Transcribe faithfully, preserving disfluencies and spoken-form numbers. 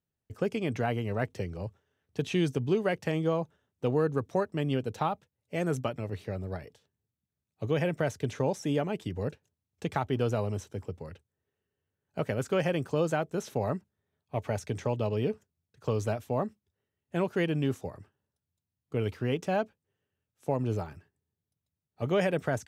clicking and dragging a rectangle to choose the blue rectangle, the word Report menu at the top, and this button over here on the right. I'll go ahead and press Control C on my keyboard to copy those elements to the clipboard. Okay, let's go ahead and close out this form. I'll press Control W to close that form, and we'll create a new form. Go to the Create tab, Form Design. I'll go ahead and press